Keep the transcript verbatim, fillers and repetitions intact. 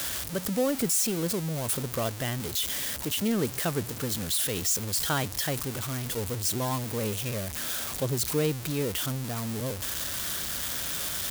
But the boy could see little more for the broad bandage, which nearly covered the prisoner's face and was tied tightly behind over his long gray hair, while his gray beard hung down low.